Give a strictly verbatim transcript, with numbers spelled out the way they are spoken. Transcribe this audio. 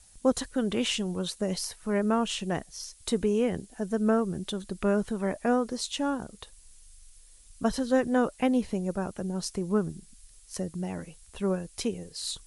What a condition was this for a marchioness to be in at the moment of the birth of her eldest child! "But I don't know anything about the nasty woman," said Mary through her tears.